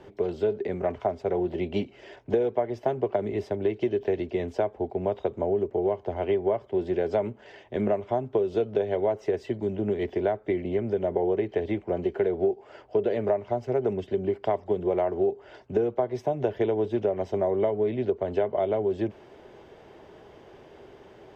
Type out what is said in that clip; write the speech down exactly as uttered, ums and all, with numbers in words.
په ضد عمران خان سره ودرېږي. د پاکستان په قومي اسمبلی کې د تحریک انصاف حکومت ختمولو په وخت هغه وخت وزیر اعظم عمران خان په ضد د هیواد سیاسي ګوندونو ائتلاف پی ډی ایم د ناباوري تحریک وړاندې کړی وو، خو د عمران خان سره د مسلم لیگ قاف ګوند ولاړ وو. د پاکستان داخله وزیر رانا ثناء الله ویلي د پنجاب اعلی وزیر